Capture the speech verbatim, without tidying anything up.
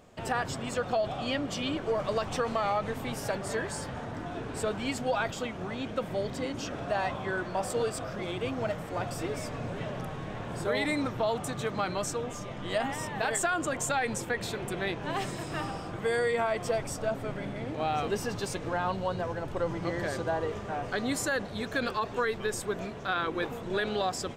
Attached, these are called E M G or electromyography sensors. So these will actually read the voltage that your muscle is creating when it flexes. So, reading the voltage of my muscles? Yes. That sounds like science fiction to me. Very high-tech stuff over here. Wow. So this is just a ground one that we're going to put over here, okay. so that it... Uh, and you said you can operate this with uh, with limb loss of